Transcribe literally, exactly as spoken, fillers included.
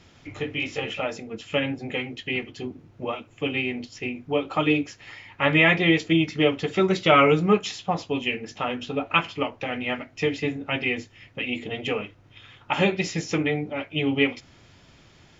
it could be socialising with friends and going to be able to work fully and see work colleagues. And the idea is for you to be able to fill this jar as much as possible during this time, so that after lockdown you have activities and ideas that you can enjoy. I hope this is something that you will be able to